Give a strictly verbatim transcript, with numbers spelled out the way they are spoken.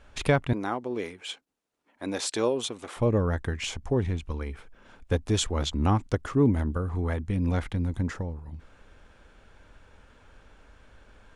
Captain now believes, and the stills of the photo records support his belief, that this was not the crew member who had been left in the control room.